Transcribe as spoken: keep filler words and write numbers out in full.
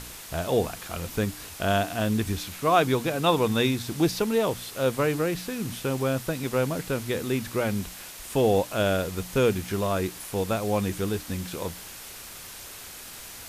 uh, all that kind of thing. Uh, and if you subscribe, you'll get another one of these with somebody else uh, very, very soon. So uh, thank you very much. Don't forget Leeds Grand for uh, the third of July for that one, if you're listening sort of